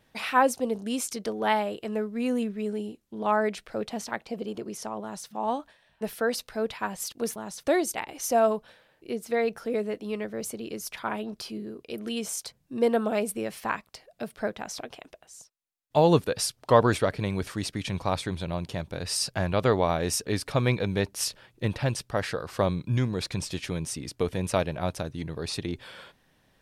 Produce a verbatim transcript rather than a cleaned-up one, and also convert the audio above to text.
there has been at least a delay in the really, really large protest activity that we saw last fall. The first protest was last Thursday. So it's very clear that the university is trying to at least minimize the effect of protest on campus. All of this, Garber's reckoning with free speech in classrooms and on campus and otherwise, is coming amidst intense pressure from numerous constituencies, both inside and outside the university.